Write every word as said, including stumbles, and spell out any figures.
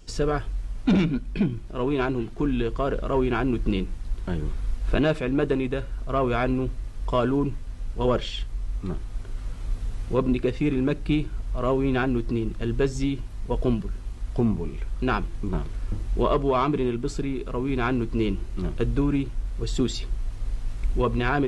سبعة راويين عنهم كل قارئ راوي عنه اثنين. أيوه. فنافع المدني ده راوي عنه قالون وورش. نعم. وابن كثير المكي راوي عنه اثنين، البزي وقنبل. قنبل. نعم. نعم. وأبو عمرو البصري راوي عنه اثنين. نعم. الدوري والسوسي. وابن عامر